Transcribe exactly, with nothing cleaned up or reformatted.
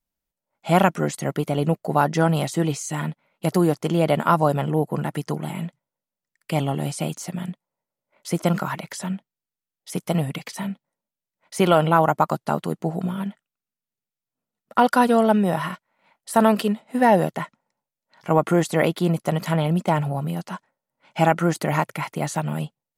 Herra Brewster piteli nukkuvaa Johnia sylissään ja tuijotti lieden avoimen luukun läpi tuleen. Kello löi seitsemän. Sitten kahdeksan. Sitten yhdeksän. Silloin Laura pakottautui puhumaan. Alkaa jo olla myöhä. Sanonkin hyvää yötä. Rouva Brewster ei kiinnittänyt häneen mitään huomiota. Herra Brewster hätkähti ja sanoi,